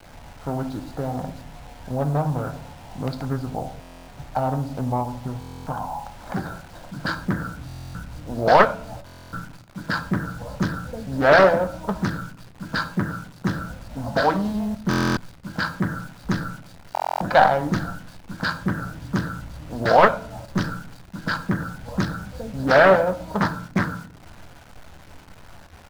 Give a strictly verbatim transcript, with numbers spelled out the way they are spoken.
for which it stands, one number, most divisible, atoms and molecules. What? Yeah. Boy. Okay. What? Yeah.